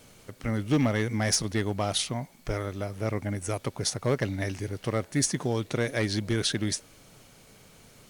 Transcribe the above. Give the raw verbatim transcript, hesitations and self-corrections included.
Prima di tutto il maestro Diego Basso per aver organizzato questa cosa, che è il direttore artistico, oltre a esibirsi lui